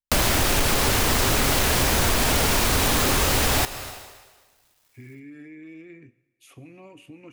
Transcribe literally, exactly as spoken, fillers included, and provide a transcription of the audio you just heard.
へえ、そんな、そんな